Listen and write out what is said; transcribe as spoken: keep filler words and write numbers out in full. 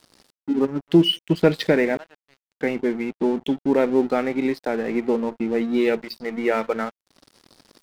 तू तू सर्च करेगा ना कहीं पे भी तो तू पूरा वो गाने की लिस्ट आ जाएगी दोनों की, भाई ये अब इसने दिया बना।